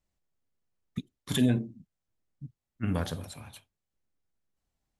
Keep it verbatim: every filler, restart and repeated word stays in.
부처님, 음, 맞아, 맞아, 맞아.